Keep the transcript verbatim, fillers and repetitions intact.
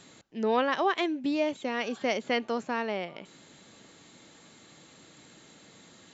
no lah what M_B_S sia it's at Sentosa leh